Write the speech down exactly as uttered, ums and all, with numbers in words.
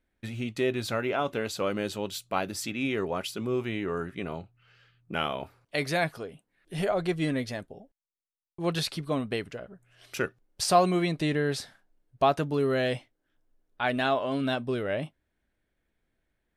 he did is already out there, so I may as well just buy the C D or watch the movie or, you know, no. Exactly. Here, I'll give you an example. We'll just keep going with Baby Driver. Sure. Saw the movie in theaters, bought the Blu-ray. I now own that Blu-ray.